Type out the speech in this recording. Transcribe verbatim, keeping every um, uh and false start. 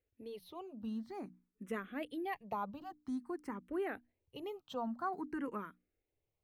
ᱱᱤᱥᱩᱱ ᱵᱤᱨ ᱨᱮ ᱡᱟᱦᱟᱸᱭ ᱤᱧᱟᱹᱜ ᱫᱟᱹᱵᱤ ᱨᱮ ᱛᱤ ᱠᱚ ᱪᱟᱯᱚᱭᱟ ᱤᱧᱤᱧ ᱪᱚᱢᱠᱟᱣ ᱩᱛᱟᱹᱨᱚᱜᱼᱟ ᱾